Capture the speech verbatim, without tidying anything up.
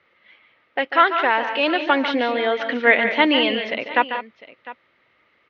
By contrast, gain-of-function alleles convert antennae into acceptance.